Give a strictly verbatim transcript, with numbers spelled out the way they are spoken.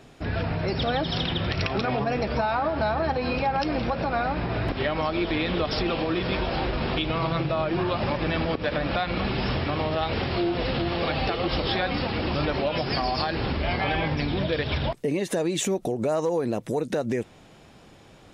Esto es una mujer en estado, nada, a ella a nadie le importa nada. Llegamos aquí pidiendo asilo político y no nos han dado ayuda, no tenemos de rentarnos, no nos dan un estatus social donde podamos trabajar, no tenemos ningún derecho. En este aviso colgado en la puerta de